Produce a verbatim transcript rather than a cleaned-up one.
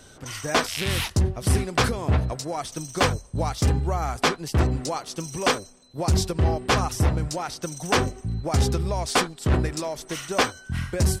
That's it. I've seen them come, I've watched them go, watched them rise, witnessed it and watched them blow. Watched them all blossom and watched them grow. Watched the lawsuits when they lost the dough. Best